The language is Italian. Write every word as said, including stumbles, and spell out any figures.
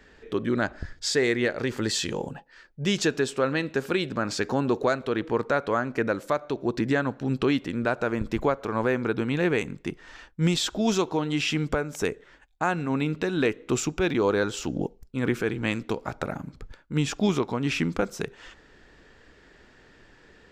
di una seria riflessione. Dice testualmente Friedman, secondo quanto riportato anche dal Fatto Quotidiano punto it in data ventiquattro novembre duemilaventi, mi scuso con gli scimpanzé, hanno un intelletto superiore al suo, in riferimento a Trump. Mi scuso con gli scimpanzé.